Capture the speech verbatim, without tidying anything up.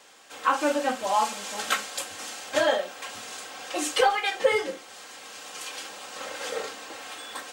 After I begin fall off or something. Ugh. It's covered in poop.